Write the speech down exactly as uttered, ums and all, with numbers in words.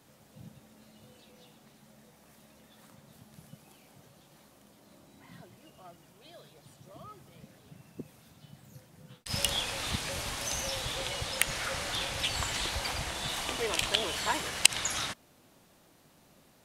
Wow, you are really a strong baby. I think I'm playing with Tiger.